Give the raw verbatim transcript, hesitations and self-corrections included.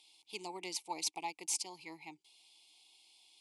He lowered his voice, but I could still hear him.